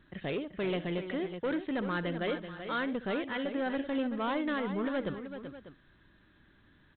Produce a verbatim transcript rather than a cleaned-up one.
பிள்ளைகளுக்கு ஒரு சில மாதங்கள், ஆண்டுகள் அல்லது அவர்களின் வாழ்நாள் முழுவதும்